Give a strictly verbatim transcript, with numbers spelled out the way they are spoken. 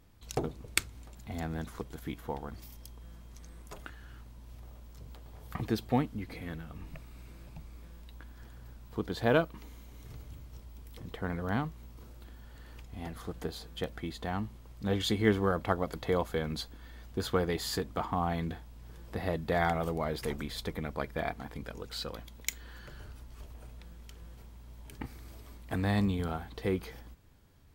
and then flip the feet forward. At this point, you can um, flip his head up and turn it around and flip this jet piece down. And as you see, here's where I'm talking about the tail fins. This way they sit behind the head down, otherwise they'd be sticking up like that, and I think that looks silly. And then you uh, take